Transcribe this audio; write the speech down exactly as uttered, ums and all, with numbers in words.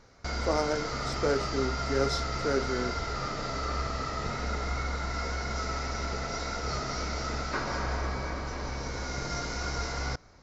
five special guest treasures.